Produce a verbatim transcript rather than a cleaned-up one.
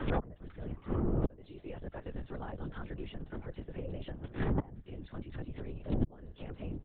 But the G C S effectiveness relies on contributions from participating nations. And in twenty twenty-three, one campaign